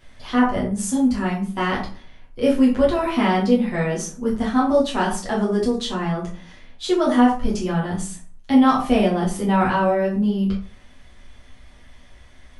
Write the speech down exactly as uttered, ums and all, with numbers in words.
It happens sometimes that, if we put our hand in hers with the humble trust of a little child, she will have pity on us, and not fail us in our hour of need.